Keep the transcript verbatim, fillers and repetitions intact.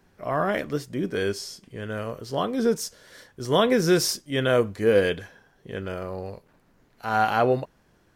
all right, let's do this. You know, as long as it's, as long as it's, you know, good, you know, I, I will,